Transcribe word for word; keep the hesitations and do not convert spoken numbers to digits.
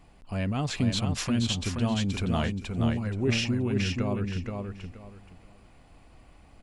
I am asking I am some asking friends some to friends dine to tonight. tonight. Oh, I wish oh, you I and wish your daughter, your daughter, your daughter.